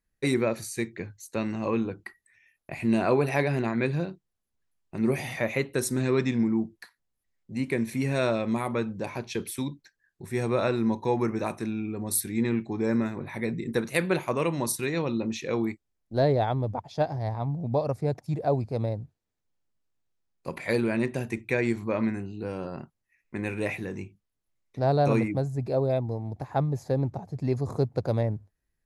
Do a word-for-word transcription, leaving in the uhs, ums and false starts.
ايه بقى في السكة، استنى هقولك. احنا اول حاجة هنعملها، هنروح حتة اسمها وادي الملوك. دي كان فيها معبد حتشبسوت، وفيها بقى المقابر بتاعت المصريين القدامى والحاجات دي. انت بتحب الحضارة المصرية ولا مش قوي؟ لا يا عم، بعشقها يا عم، وبقرا فيها كتير قوي كمان. طب حلو، يعني انت هتتكيف بقى من ال من الرحلة دي. لا لا، انا طيب. متمزج قوي يعني، متحمس، فاهم؟ انت حاطط لي إيه في الخطه كمان؟